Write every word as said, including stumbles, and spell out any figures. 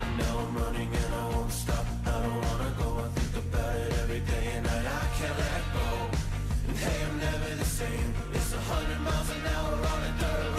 Now I'm running and I won't stop. I don't wanna go, I think about it every day and night. I can't let go. And hey, I'm never the same. It's a hundred miles an hour on a dirt road.